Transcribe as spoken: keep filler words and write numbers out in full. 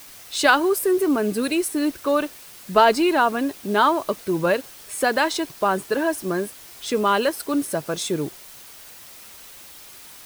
شاہو سٕنٛزِ منظوٗری سۭتۍ کوٚر باجی راوَن نَو اکتوبر سداہ شتھ پانٛژترٕہَس منٛز شمالس کُن سفر شروٗع۔